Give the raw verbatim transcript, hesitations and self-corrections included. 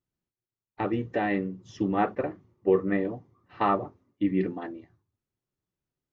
Habita en Sumatra, Borneo, Java y Birmania.